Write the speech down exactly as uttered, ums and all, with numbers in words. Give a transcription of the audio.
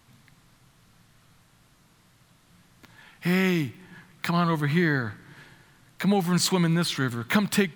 Hey, come on over here. Come over and swim in this river. Come take